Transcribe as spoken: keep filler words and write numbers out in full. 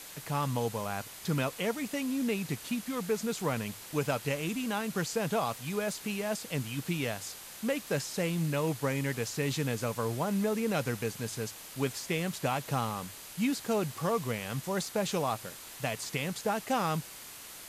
The Com mobile app to mail everything you need to keep your business running with up to eighty-nine percent off U S P S and U P S. Make the same no-brainer decision as over one million other businesses with Stamps dot com. Use code PROGRAM for a special offer. That's Stamps dot com.